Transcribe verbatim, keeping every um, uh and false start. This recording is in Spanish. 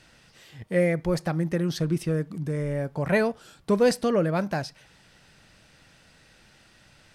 Eh, puedes también tener un servicio de, de correo. Todo esto lo levantas